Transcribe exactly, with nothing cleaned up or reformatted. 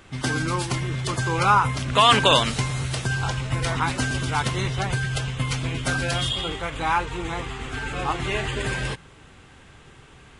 वो लोग उसको तोड़ा। कौन कौन? राकेश है, उनका दयाल सिंह है।